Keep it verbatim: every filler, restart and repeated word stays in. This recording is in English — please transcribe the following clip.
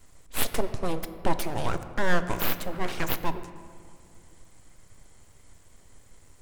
She complained bitterly of all this to her husband.